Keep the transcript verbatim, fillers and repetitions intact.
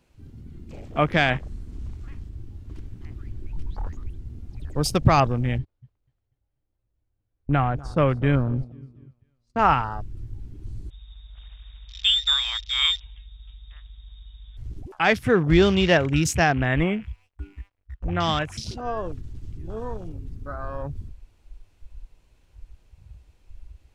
Okay. What's the problem here? No, it's so doomed. Stop. I for real need at least that many? No, it's so doomed, bro.